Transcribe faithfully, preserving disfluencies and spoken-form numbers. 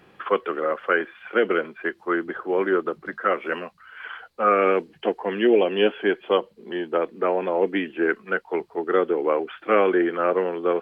fotografa iz Srebrenice koji bih volio da prikažemo tokom jula mjeseca i da, da ona obiđe nekoliko gradova u Australiji i naravno da